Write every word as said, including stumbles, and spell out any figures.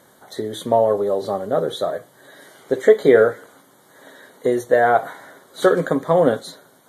to smaller wheels on another side. The trick here is that certain components